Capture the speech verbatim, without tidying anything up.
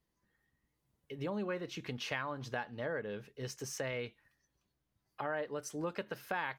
the only way that you can challenge that narrative is to say, all right, let's look at the fact